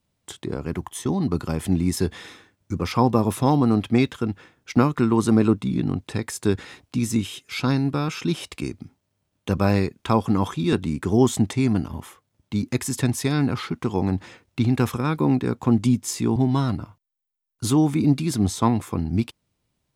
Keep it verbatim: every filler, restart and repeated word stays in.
der Reduktion begreifen ließe, überschaubare Formen und Metren, schnörkellose Melodien und Texte, die sich scheinbar schlicht geben. Dabei tauchen auch hier die großen Themen auf, die existenziellen Erschütterungen, die Hinterfragung der Conditio Humana. So wie in diesem Song von Mickey